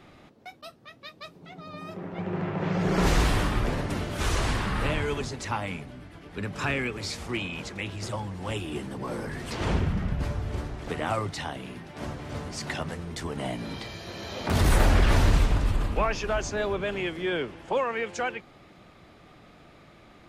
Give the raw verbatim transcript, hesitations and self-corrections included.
There was a time when a pirate was free to make his own way in the world. But our time is coming to an end. Why should I sail with any of you? Four of you have tried to...